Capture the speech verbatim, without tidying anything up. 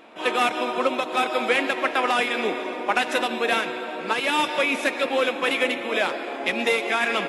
ും കുടുംബക്കാർക്കും വേണ്ടപ്പെട്ടവളായിരുന്നു. പടച്ചതമ്പുരാൻ നയാ പൈസക്ക് പോലും പരിഗണിക്കൂല. എന്തേ കാരണം?